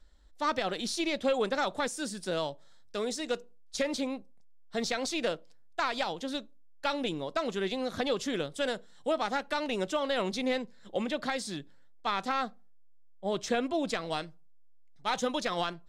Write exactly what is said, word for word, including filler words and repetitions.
发表了一系列推文，大概有快四十则哦，等于是一个前情很详细的大要，就是纲领哦。但我觉得已经很有趣了，所以呢，我会把它纲领的重要内容，今天我们就开始把它哦全部讲完，把它全部讲完。